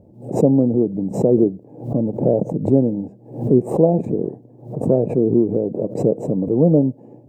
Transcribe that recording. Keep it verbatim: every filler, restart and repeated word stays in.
someone who had been sighted on the paths at Jennings, a flasher, a flasher who had upset some of the women,